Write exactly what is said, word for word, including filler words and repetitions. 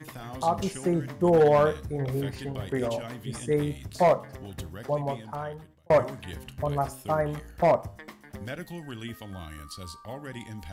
How to say door in Haitian Creole? You say pot. One more time, pot. One last time, pot. Medical Relief Alliance has already impacted